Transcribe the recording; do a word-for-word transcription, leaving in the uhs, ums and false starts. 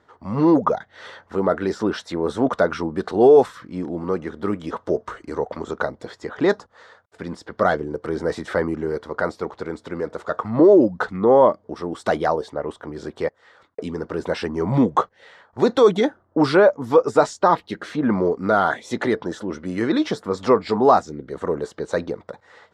Муга. Вы могли слышать его звук также у Битлов и у многих других поп- и рок-музыкантов тех лет. В принципе, правильно произносить фамилию этого конструктора инструментов как Moog, но уже устоялось на русском языке именно произношение Муг. В итоге, уже в заставке к фильму «На секретной службе Ее Величества» с Джорджем Лазенби в роли спецагента